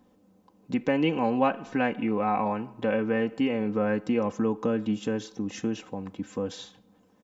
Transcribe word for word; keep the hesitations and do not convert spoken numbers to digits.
Depending on what flight you are on, the variety and variety of local dishes to choose from differs.